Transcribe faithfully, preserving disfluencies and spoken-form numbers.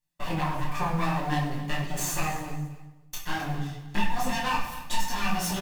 you know, the Cromwell amendment that he said um, it wasn't enough just to have a